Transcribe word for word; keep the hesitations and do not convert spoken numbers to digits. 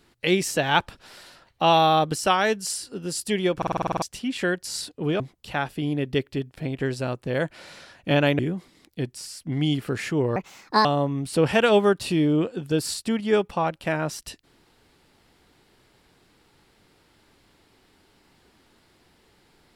ASAP. Uh, besides the Studio Podcast t-shirts, we have caffeine-addicted painters out there, and I know you. It's me for sure. Um, so head over to the Studio Podcast.